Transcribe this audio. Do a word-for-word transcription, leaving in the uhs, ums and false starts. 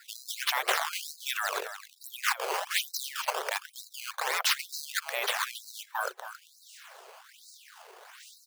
Page